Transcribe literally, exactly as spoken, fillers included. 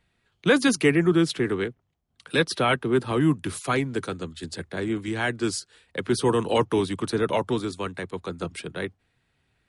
Let's just get into this straight away. Let's start with how you define the consumption sector. We had this episode on autos. You could say that autos is one type of consumption, right?